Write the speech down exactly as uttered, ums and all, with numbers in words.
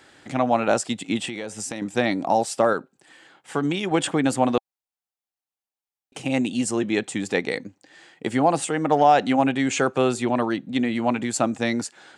I kind of wanted to ask each, each of you guys the same thing. I'll start. For me, Witch Queen is one of those can easily be a Tuesday game. If you want to stream it a lot, you want to do Sherpas, you want to re, you know, you want to do some things,